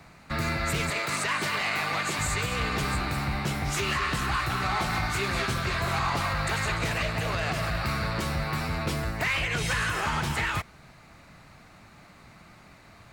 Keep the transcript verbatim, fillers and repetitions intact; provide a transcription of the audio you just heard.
She's exactly what she seems. She likes rock and roll. She will give it all just to get into it. Hanging around hotel.